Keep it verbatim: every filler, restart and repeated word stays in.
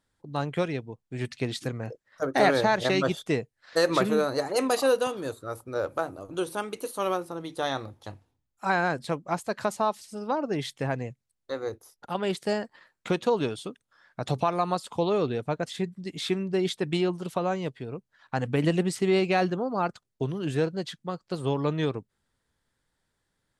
Nankör ya bu vücut geliştirme. Tabii Eğer tabii. her En şey baş gitti. en başa Şimdi dön ya en başa da dönmüyorsun aslında. Ben dur sen bitir sonra ben sana bir hikaye anlatacağım. ay- ay, çok- aslında kas hafızası var da işte hani Evet. ama işte kötü oluyorsun. Ya toparlanması kolay oluyor. Fakat şimdi şimdi de işte bir yıldır falan yapıyorum. Hani belirli bir seviyeye geldim ama artık onun üzerine çıkmakta zorlanıyorum.